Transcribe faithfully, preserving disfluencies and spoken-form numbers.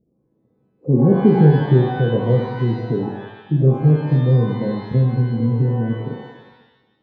For representatives of a hospital estate, he does not command on pending legal matters.